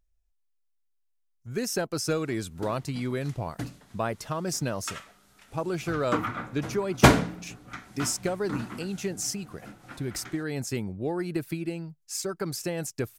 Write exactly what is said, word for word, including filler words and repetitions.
This episode is brought to you in part by Thomas Nelson, publisher of The Joy Challenge. Discover the ancient secret to experiencing worry-defeating, circumstance-defying